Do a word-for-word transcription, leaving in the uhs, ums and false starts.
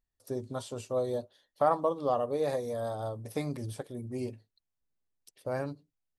تتمشى شوية. فعلا برضو العربية هي بتنجز بشكل كبير، فاهم؟